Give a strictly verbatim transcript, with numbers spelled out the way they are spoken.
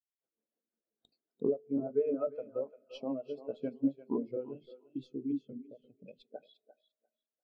La primavera i la tardor són les estacions més plujoses i sovint són força fresques.